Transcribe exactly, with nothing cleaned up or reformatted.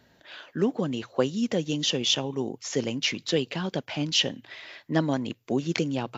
如果你唯一的应税收入是领取最高的 pension， 那么你不一定要保